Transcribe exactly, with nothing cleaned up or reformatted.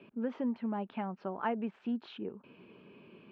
Listen to my counsel, I beseech you.